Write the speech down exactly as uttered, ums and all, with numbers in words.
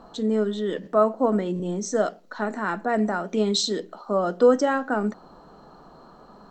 至六日，包括美联社、卡塔半岛电视和多家港台